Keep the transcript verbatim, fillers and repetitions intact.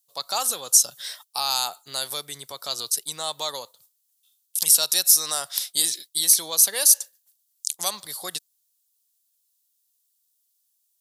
показываться, а на вебе не показываться, и наоборот. И, соответственно, если у вас REST, вам приходит